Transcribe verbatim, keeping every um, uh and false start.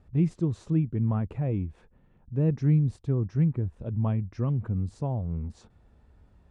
They still sleep in my cave, their dream still drinketh at my drunken songs.